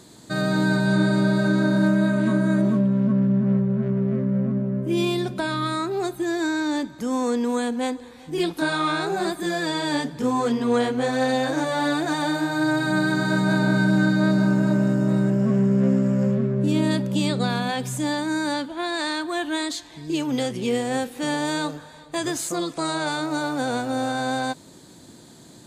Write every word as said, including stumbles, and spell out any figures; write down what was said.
ذي القاعات الدون ومن ذي القاعات الدون ومن يبكي غاك سبعة والرش يونذ يفاق هذا السلطان